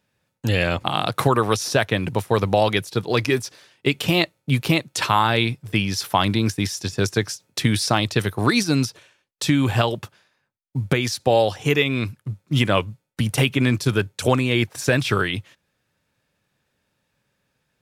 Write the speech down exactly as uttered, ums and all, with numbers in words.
Yeah, uh, a quarter of a second before the ball gets to the, like it's it can't you can't tie these findings, these statistics to scientific reasons to help baseball hitting, you know, be taken into the twenty-eighth century.